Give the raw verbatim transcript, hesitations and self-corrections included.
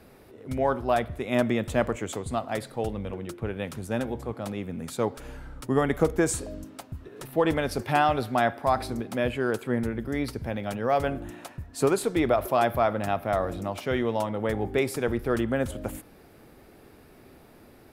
more like the ambient temperature, so it's not ice cold in the middle when you put it in, because then it will cook unevenly. So we're going to cook this forty minutes a pound is my approximate measure at three hundred degrees, depending on your oven. So this will be about five, five and a half hours, and I'll show you along the way. We'll baste it every thirty minutes with the